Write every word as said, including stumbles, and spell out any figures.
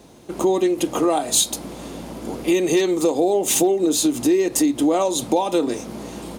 according to Christ. For in him the whole fullness of deity dwells bodily,